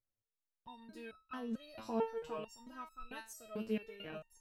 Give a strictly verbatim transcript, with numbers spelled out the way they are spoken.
Om du aldrig har hört talas om det här fallet så råder jag dig att